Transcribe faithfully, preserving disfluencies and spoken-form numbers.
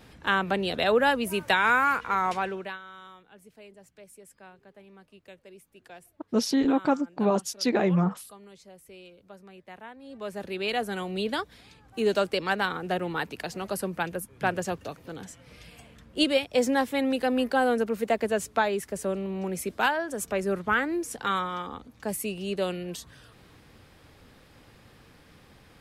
a venir a veure, a visitar, a valorar les diferents espècies que, que tenim aquí, característiques. 私の家族は父がいます。Com no deixa de ser bosc mediterrani, bosc de ribera, zona humida i tot el tema d'aromàtiques, no? Que són plantes, plantes autòctones. I bé, és anar fent mica en mica, doncs, aprofitar aquests espais que són municipals, espais urbans, eh, que sigui, doncs,